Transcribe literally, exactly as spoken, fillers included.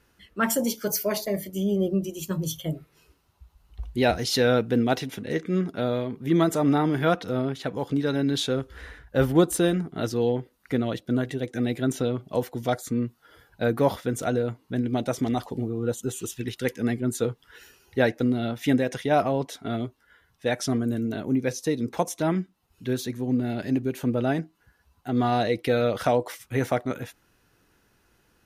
Magst du dich kurz vorstellen für diejenigen, die dich noch nicht kennen? Ja, ich äh, bin Martin van Elten. Äh, wie man es am Namen hört, äh, ich habe auch niederländische äh, Wurzeln. Also genau, ich bin halt direkt an der Grenze aufgewachsen. Äh, Goch, wenn's alle, wenn man das mal nachgucken will, wo das ist, das will ich direkt an der Grenze. Ja, ich bin äh, vierunderdertig Jahre alt, äh, werkzaam in de uh, universiteit in Potsdam. Dus ik woon uh, in de buurt van Berlijn. Uh, maar ik uh, ga ook heel vaak naar...